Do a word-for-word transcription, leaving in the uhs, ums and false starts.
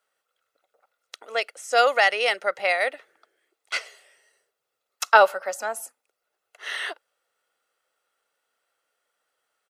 like, so ready and prepared. Oh, for Christmas?